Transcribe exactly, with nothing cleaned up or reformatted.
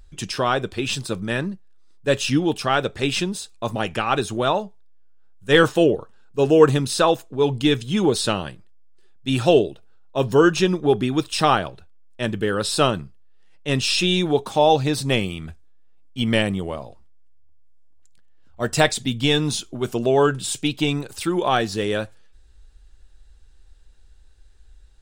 to try the patience of men, that you will try the patience of my God as well? Therefore, the Lord himself will give you a sign. Behold, a virgin will be with child, and bear a son, and she will call his name Emmanuel. Our text begins with the Lord speaking through Isaiah